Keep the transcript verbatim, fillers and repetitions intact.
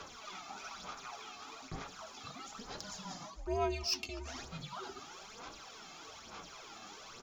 Ваюшки.